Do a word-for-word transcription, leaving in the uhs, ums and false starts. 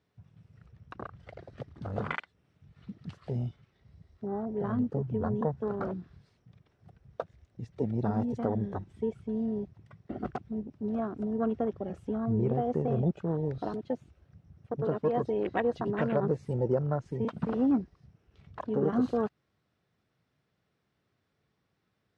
Este. Oh, blanco, qué blanco. Bonito. Este, mira, mira, este está bonito. Sí, sí. Muy, mira, muy bonita decoración. Mira, mira este ese, de muchos. Para muchas fotografías fotos, de varios tamaños. Grandes y medianas. Sí, sí. sí. Y blancos.